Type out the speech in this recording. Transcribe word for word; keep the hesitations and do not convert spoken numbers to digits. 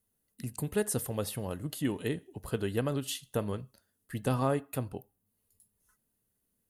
Il complète sa formation à l'ukiyo-e auprès de Yamanouchi Tamon puis d'Arai Kempo.